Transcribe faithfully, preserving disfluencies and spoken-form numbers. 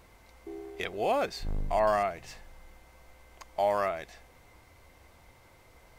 It was. Alright. Alright.